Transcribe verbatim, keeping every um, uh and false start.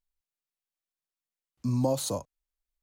masa